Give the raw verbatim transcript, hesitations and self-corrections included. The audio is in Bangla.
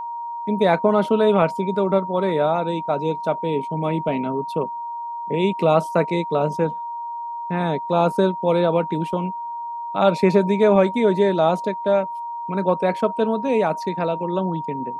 কিন্তু এখন আসলে এই ভার্সিটিতে ওঠার পরে আর এই কাজের চাপে সময়ই পাই না, বুঝছো। এই ক্লাস থাকে, ক্লাসের, হ্যাঁ ক্লাসের পরে আবার টিউশন। আর শেষের দিকে হয় কি, ওই যে লাস্ট একটা, মানে গত এক সপ্তাহের মধ্যে এই আজকে খেলা করলাম উইকেন্ডে,